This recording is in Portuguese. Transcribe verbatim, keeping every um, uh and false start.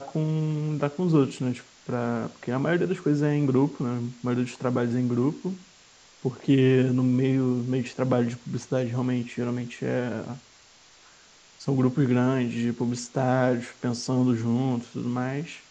com, lidar com os outros, né? Tipo, pra, porque a maioria das coisas é em grupo, né? A maioria dos trabalhos é em grupo, porque no meio, meio de trabalho de publicidade realmente, geralmente é, são grupos grandes de publicitários pensando juntos e tudo mais.